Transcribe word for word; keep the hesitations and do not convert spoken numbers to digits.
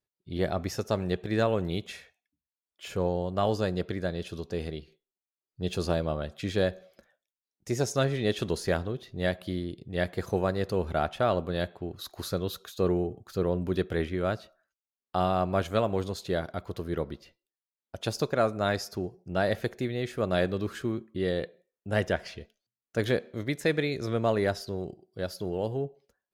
je, aby sa tam nepridalo nič, čo naozaj nepridá niečo do tej hry. Niečo zaujímavé. Čiže ty sa snažíš niečo dosiahnuť, nejaký, nejaké chovanie toho hráča alebo nejakú skúsenosť, ktorú, ktorú on bude prežívať a máš veľa možností, ako to vyrobiť. A častokrát nájsť tú najefektívnejšiu a najjednoduchšiu je najťažšie. Takže v Beat Saberi sme mali jasnú, jasnú úlohu